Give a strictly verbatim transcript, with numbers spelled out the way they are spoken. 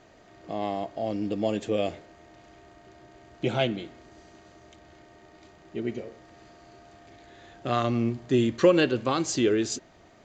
uh, on the monitor behind me. Here we go. Um, the ProNet Advanced series